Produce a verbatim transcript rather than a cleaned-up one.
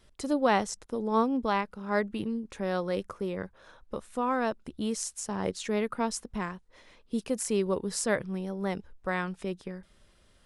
To the west, the long, black, hard-beaten trail lay clear, but far up the east side, straight across the path, he could see what was certainly a limp, brown figure.